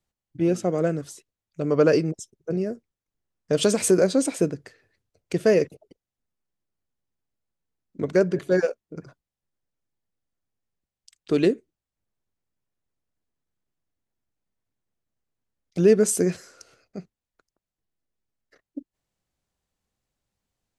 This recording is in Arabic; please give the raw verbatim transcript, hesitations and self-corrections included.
بيصعب عليا نفسي لما بلاقي الناس التانية. انا مش عايز احسدك، مش عايز احسدك. كفايه. ما بجد كفايه. تقول ايه؟ ليه بس؟